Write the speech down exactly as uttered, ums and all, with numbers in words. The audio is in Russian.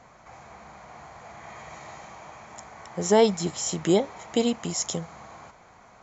зайди к себе в переписке